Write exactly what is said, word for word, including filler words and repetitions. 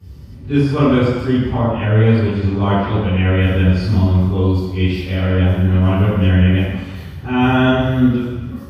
This is one of those three-part areas, which is a large open area, then a small enclosed-ish area, and then a large open area again. And